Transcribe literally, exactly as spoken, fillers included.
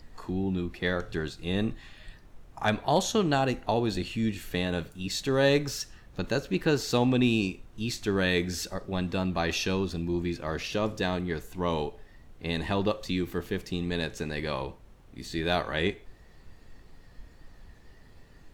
cool new characters in. I'm also not a, always a huge fan of Easter eggs, but that's because so many Easter eggs, are, when done by shows and movies, are shoved down your throat and held up to you for fifteen minutes, and they go, "You see that, right?"